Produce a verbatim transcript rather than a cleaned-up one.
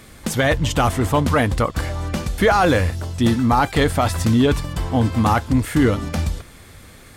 zweiten Staffel von Brand Talk. Für alle, die Marke fasziniert und Marken führen.